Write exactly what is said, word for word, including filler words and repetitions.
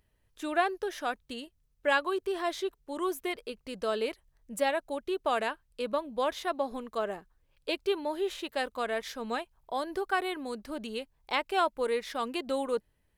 চূড়ান্ত শটটি প্রাগৈতিহাসিক পুরুষদের একটি দলের, যারা কটি পরা এবং বর্শা বহন করা, একটি মহিষ শিকার করার সময় অন্ধকারের মধ্য দিয়ে একে অপরের সঙ্গে দৌড়চ্ছে।